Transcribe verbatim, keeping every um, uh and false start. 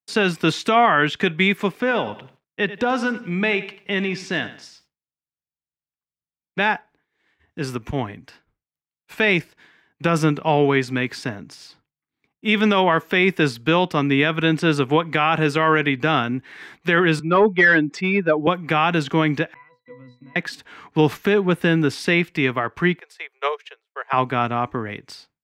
says the stars could be fulfilled. It doesn't make any sense. That is the point. Faith doesn't always make sense. Even though our faith is built on the evidences of what God has already done, there is no guarantee that what God is going to ask of us next will fit within the safety of our preconceived notions for how God operates.